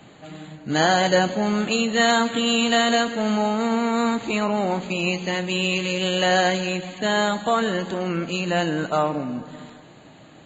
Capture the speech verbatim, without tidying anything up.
ما لكم إذا قيل لكم انفروا في سبيل الله اثاقلتم إلى الأرض